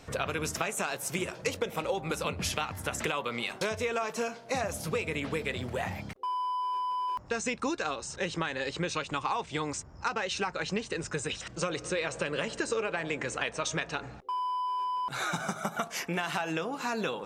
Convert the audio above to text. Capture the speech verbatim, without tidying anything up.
Aber du bist weißer als wir. Ich bin von oben bis unten schwarz, das glaube mir. Hört ihr, Leute? Er ist wiggity wiggity wag. Das sieht gut aus. Ich meine, ich mische euch noch auf, Jungs. Aber ich schlag euch nicht ins Gesicht. Soll ich zuerst dein rechtes oder dein linkes Ei zerschmettern? Na hallo, hallo.